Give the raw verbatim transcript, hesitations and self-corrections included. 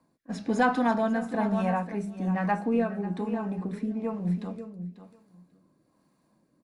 Ha sposato una donna straniera, Cristina, da cui ha avuto un unico figlio muto.